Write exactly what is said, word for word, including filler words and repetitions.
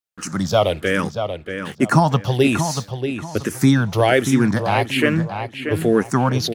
but he's out on bail. He's out on bail. You call the police. You call the police. But the fear drives you into action before authorities